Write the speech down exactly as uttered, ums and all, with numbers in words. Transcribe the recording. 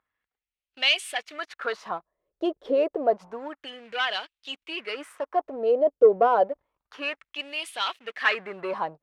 ਮੈਂ ਸੱਚਮੁੱਚ ਖੁਸ਼ ਹਾਂ ਕਿ ਖੇਤ ਮਜ਼ਦੂਰ ਟੀਮ ਦੁਆਰਾ ਕੀਤੀ ਗਈ ਸਖ਼ਤ ਮਿਹਨਤ ਤੋਂ ਬਾਅਦ ਖੇਤ ਕਿੰਨੇ ਸਾਫ਼ ਦਿਖਾਈ ਦਿੰਦੇ ਹਨ।